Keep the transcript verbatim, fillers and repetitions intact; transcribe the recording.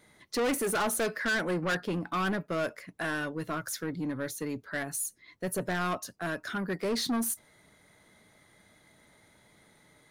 Joyce is also currently working on a book uh, with Oxford University Press that's about uh, congregational